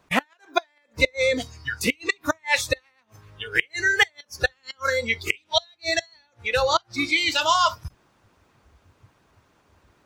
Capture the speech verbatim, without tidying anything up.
had a bad game, your T V crashed out, your internet's down, and you keep lagging out. You know what? G G's, I'm off.